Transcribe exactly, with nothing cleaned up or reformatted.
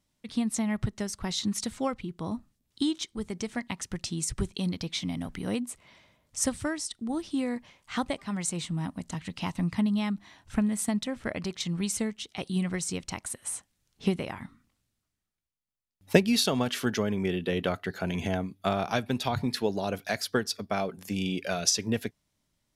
Cancer Center put those questions to four people, each with a different expertise within addiction and opioids. So first, we'll hear how that conversation went with Doctor Catherine Cunningham from the Center for Addiction Research at University of Texas. Here they are. Thank you so much for joining me today, Doctor Cunningham. Uh, I've been talking to a lot of experts about the uh, significant